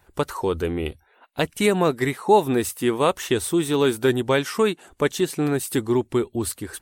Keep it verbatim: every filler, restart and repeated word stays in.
подходами, а тема греховности вообще сузилась до небольшой по численности группы узких